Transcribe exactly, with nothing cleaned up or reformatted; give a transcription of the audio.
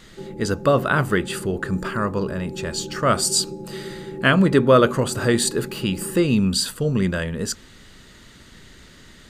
is above average for comparable N H S trusts. And we did well across the host of key themes, formerly known as